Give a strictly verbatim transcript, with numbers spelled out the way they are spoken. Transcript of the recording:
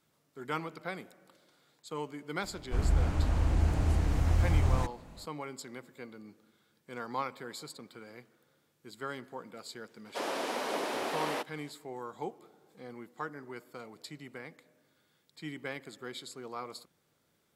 They're done with the penny. So the, the message is that the penny, while somewhat insignificant in, in our monetary system today, is very important to us here at the mission. We're calling it Pennies for Hope, and we've partnered with, uh, with T D Bank. T D Bank has graciously allowed us to